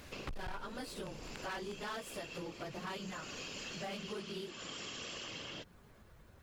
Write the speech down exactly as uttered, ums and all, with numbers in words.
ꯑꯃꯁꯨꯡ ꯀꯥꯂꯤꯗꯥꯁ ꯆꯇꯣꯄꯥꯙꯥꯏꯅ ꯕꯦꯡꯒꯣꯂꯤ